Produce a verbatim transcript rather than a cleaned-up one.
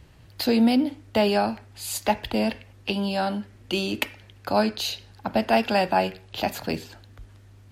Twymyn, Deio, Stepdir, Eingion, Dug, Goets a bedair gleddau lletchwith.